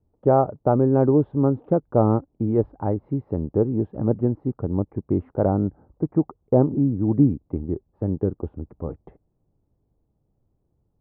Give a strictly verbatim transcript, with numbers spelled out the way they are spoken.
کیٛاہ تامِل ناڈوٗہس مَنٛز چھا کانٛہہ E S I C centre یُس ایٚمرجنسی خدمت چھُ پیش کران تہٕ چھُکھ ایٚم ای یوٗ ڈی تِہنٛدِ سینٹر قٕسمٕکۍ پٲٹھۍ؟